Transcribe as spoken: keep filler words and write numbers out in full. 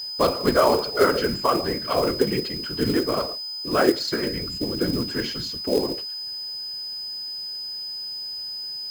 but without urgent funding, our ability to deliver life-saving food and nutritious support